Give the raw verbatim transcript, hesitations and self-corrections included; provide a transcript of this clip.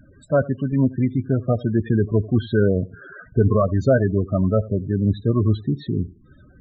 Asta atitudine critică față de cele propuse pentru avizare deocamdată de Ministerul Justiției?